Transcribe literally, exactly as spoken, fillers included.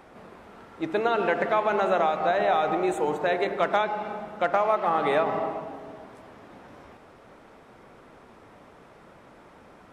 इतना लटका हुआ नजर आता है, आदमी सोचता है कि कटा कटा हुआ कहां गया।